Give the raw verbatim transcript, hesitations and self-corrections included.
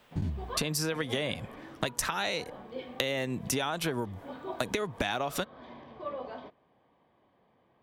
Changes every game. Like Ty and DeAndre were like they were bad offense.